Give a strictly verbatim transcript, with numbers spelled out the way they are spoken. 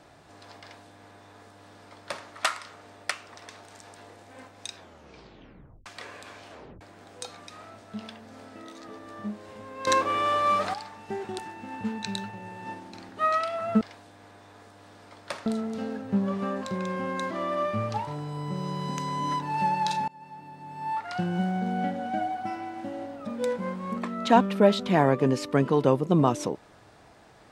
Chopped fresh tarragon is sprinkled over the mussel.